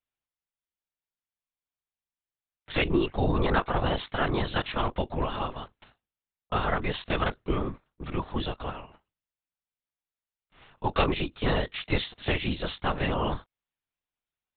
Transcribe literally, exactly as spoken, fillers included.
Přední kůň na pravé straně začal pokulhávat a hrabě Steverton v duchu zaklel. Okamžitě čtyřstřeží zastavil